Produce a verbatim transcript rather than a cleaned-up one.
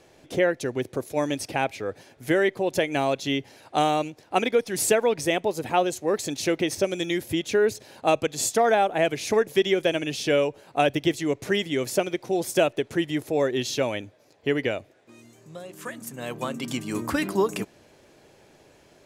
character with performance capture. Very cool technology. Um, I'm going to go through several examples of how this works and showcase some of the new features. Uh, but to start out, I have a short video that I'm going to show uh, that gives you a preview of some of the cool stuff that Preview four is showing. Here we go. My friends and I wanted to give you a quick look at